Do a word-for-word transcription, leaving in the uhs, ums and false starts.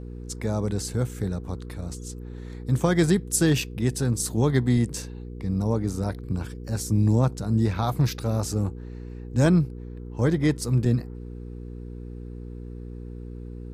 Ausgabe des Hörfehler-Podcasts. In Folge siebzig geht es ins Ruhrgebiet, genauer gesagt nach Essen-Nord an die Hafenstraße, denn heute geht es um den